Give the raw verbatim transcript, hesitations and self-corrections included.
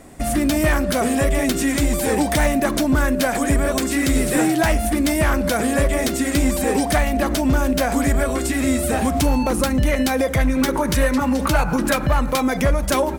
Fini yanga nileke njirize ukaenda kumanda kulibe kuchiriza. Hii life ni yanga nileke njirize ukaenda kumanda kulibe kuchiriza. Mutumba zange naleka nimweko jema mu club utapampa magelo taupa